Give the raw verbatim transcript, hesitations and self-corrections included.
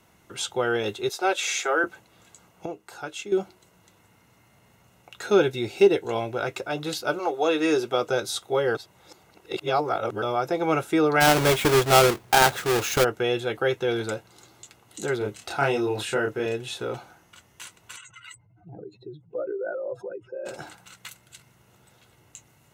or square edge. It's not sharp, won't cut you. Could if you hit it wrong, but I, I just I don't know what it is about that square. Yeah, I'll let over. So I think I'm gonna feel around and make sure there's not an actual sharp edge. Like right there, there's a there's a tiny little sharp edge. So now we can just butter that off like that.